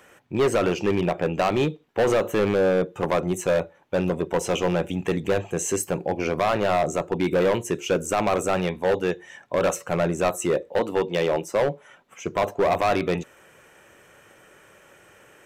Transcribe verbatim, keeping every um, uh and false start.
niezależnymi napędami. Poza tym prowadnice będą wyposażone w inteligentny system ogrzewania zapobiegający przed zamarzaniem wody oraz w kanalizację odwodniającą. W przypadku awarii będzie